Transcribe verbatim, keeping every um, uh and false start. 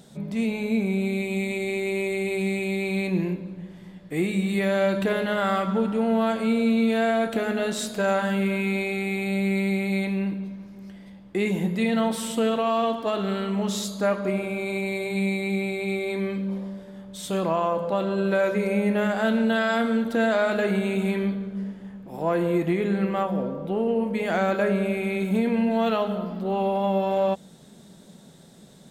الدين إياك نعبد وإياك نستعين اهدنا الصراط المستقيم صراط الذين أنعمت عليهم غير المغضوب عليهم ولا الضالين.